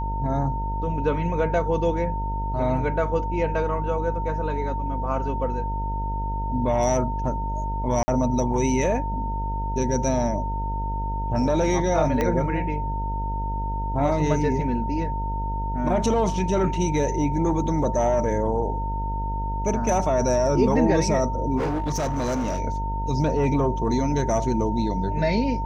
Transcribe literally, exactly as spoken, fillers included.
हाँ तुम जमीन में गड्ढा खोदोगे, जमीन में हाँ। गड्ढा खोद के अंडरग्राउंड जाओगे तो कैसा लगेगा तुम्हें बाहर से ऊपर से? बाहर ठ- बाहर मतलब वही है, क्या कहते हैं, ठंडा लगेगा आपका मिलेगा अंदर गर्म है। ह्यूमिडिटी, हाँ मस्त उम्मस यही जैसी है। मिलती है। हाँ हाँ चलो चलो ठीक है, इग्लू पे तुम बता रहे हो, फिर क्या हाँ फायदा यार, एक दिन लोगों के करेंगे। साथ लोगों के साथ मजा नहीं आएगा। उसमें एक लोग थोड़ी होंगे, काफी लोग ही होंगे फिर। नहीं